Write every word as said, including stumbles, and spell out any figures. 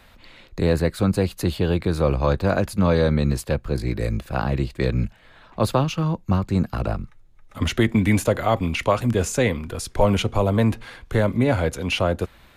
Der sechsundsechzigjährige soll heute als neuer Ministerpräsident vereidigt werden. Aus Warschau Martin Adam. Am späten Dienstagabend sprach ihm der Sejm, das polnische Parlament, per Mehrheitsentscheid